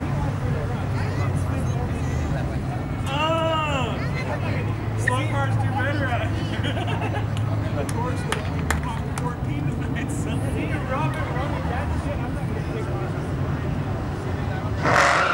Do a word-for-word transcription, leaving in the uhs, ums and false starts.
Slow cars do better out here. Of course, fourteen minutes. See, Robert running that shit. I'm not going to take on.